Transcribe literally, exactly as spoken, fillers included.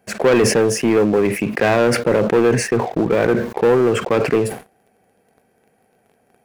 las cuales han sido modificadas para poderse jugar con los cuatro instrumentos